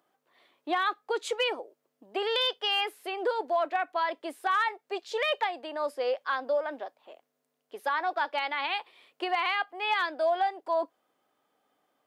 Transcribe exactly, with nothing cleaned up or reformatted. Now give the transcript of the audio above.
यहाँ कुछ भी हो, दिल्ली के सिंधु बॉर्डर पर किसान पिछले कई दिनों से आंदोलनरत है। किसानों का कहना है कि वह अपने आंदोलन को